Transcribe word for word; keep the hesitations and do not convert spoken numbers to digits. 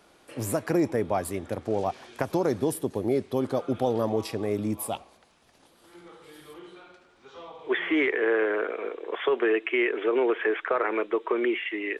в закрытой базе Интерпола, к которой доступ имеют только уполномоченные лица. Усі е, особи, які звернулися із скаргами до комісії